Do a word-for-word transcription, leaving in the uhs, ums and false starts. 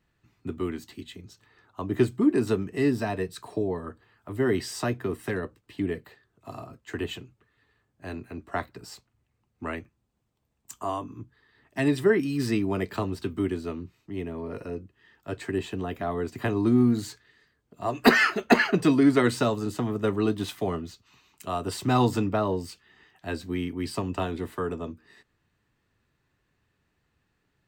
the Buddha's teachings. Uh, because Buddhism is at its core a very psychotherapeutic uh, tradition and, and practice, right? Um, and it's very easy when it comes to Buddhism, you know, a, a tradition like ours, to kind of lose, um, to lose ourselves in some of the religious forms, uh, the smells and bells, as we, we sometimes refer to them.